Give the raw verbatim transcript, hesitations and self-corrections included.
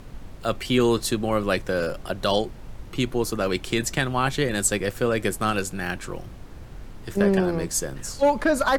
appeal to more of like the adult people so that way kids can watch it, and it's like I feel like it's not as natural, if that mm. kind of makes sense. Well, because I